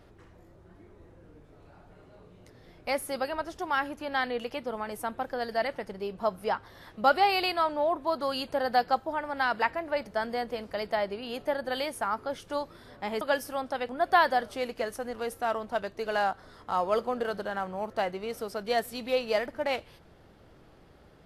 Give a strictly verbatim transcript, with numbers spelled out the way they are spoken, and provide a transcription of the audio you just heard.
S ಈ ಬಗ್ಗೆ ಮತ್ತಷ್ಟು ಮಾಹಿತಿಯನ್ನ ನೀಡಲಿಕ್ಕೆ ದೂರವಾಣಿ ಸಂಪರ್ಕದಲ್ಲಿದ್ದಾರೆ ಪ್ರತಿನಿಧಿ ಭವ್ಯ. ಭವ್ಯ ಹೇಳಿ, ನಾವು ನೋಡಬಹುದು ಈ ತರದ ಕಪ್ಪು ಹಣವನ್ನ ಬ್ಲಾಕ್ ಅಂಡ್ ವೈಟ್ ದಂಧೆ ಅಂತ ಏನ್ ಕಲಿತಾ ಇದೀವಿ, ಈ ತರದ್ರಲ್ಲಿ ಸಾಕಷ್ಟು ಹೆಸರು ಗಳಿಸಿರುವಂತಹ ಉನ್ನತ ದರ್ಜೆಯಲ್ಲಿ ಕೆಲಸ ನಿರ್ವಹಿಸ್ತಾ ಇರುವಂತಹ ವ್ಯಕ್ತಿಗಳ ಒಳಗೊಂಡಿರೋದನ್ನ ನಾವು ನೋಡ್ತಾ ಇದೀವಿ. ಸೊ ಸದ್ಯ ಸಿಬಿಐ ಎರಡ್ ಕಡೆ